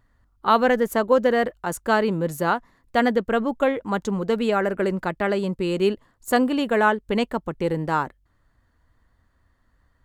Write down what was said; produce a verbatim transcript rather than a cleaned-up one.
அவரது சகோதரர் அஸ்காரி மிர்சா தனது பிரபுக்கள் மற்றும் உதவியாளர்களின் கட்டளையின் பேரில் சங்கிலிகளால் பிணைக்கப்பட்டிருந்தார்.